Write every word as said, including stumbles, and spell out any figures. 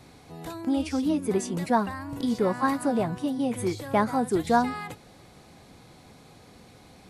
捏出叶子的形状，一朵花做两片叶子，然后组装。